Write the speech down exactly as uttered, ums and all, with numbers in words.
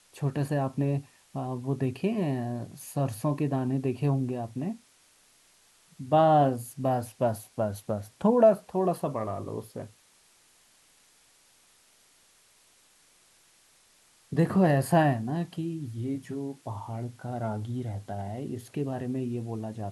छोटे से आपने अ, वो देखे हैं, सरसों के दाने देखे होंगे आपने। बस बस बस बस बस थोड़ा थोड़ा सा बढ़ा लो उससे। देखो ऐसा है ना कि ये जो पहाड़ का रागी रहता है, इसके बारे में ये बोला जाता